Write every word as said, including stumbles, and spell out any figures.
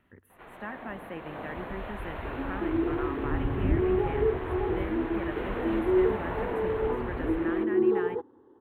Start by saving thirty-three percent of time on all body care and candles. Then get a fifteen spin bunch of tickets for just nine ninety-nine.